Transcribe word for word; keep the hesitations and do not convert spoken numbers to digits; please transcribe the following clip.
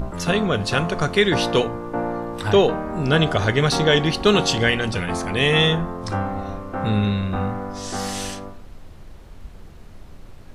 最後までちゃんと書ける人と何か励ましがいる人の違いなんじゃないですかね。うん